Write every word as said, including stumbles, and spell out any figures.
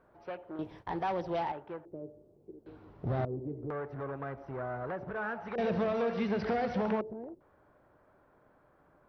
checked me, and that was where I gave birth to the baby. Wow, we give glory to God Almighty. Uh, let's put our hands together for our Lord Jesus Christ one more time.